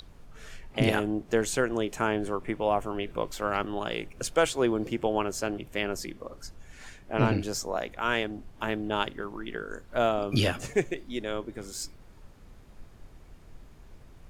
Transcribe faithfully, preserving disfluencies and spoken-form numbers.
And yeah. there's certainly times where people offer me books where I'm like, especially when people want to send me fantasy books. And mm-hmm. I'm just like, I am I am not your reader. Um, yeah. you know, because